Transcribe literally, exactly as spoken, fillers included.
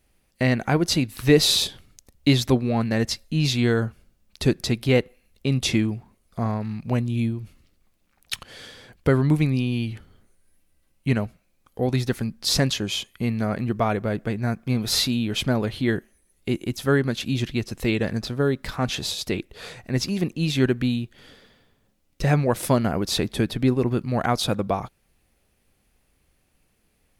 And I would say this is the one that it's easier to, to get into um, when you, by removing the, you know, all these different sensors in uh, in your body, by, by not being able to see or smell or hear, it, it's very much easier to get to theta, and it's a very conscious state. And it's even easier to be, to have more fun, I would say, to, to be a little bit more outside the box.